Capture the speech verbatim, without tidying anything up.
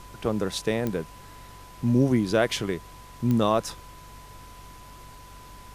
to understand that movie is actually not